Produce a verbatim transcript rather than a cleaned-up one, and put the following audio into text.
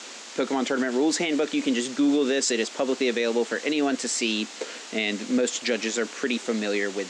Pokemon Tournament Rules Handbook. You can just Google this. It is publicly available for anyone to see, and most judges are pretty familiar with